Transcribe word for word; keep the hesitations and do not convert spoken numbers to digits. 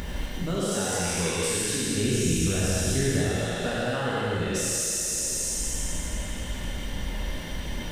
Most oxymobiles are too lazy for us to hear them, but not in this.